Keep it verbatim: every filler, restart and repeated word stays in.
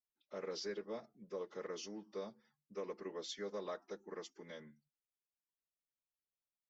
a reserva del que resulte de l'aprovació de l'acte corresponent.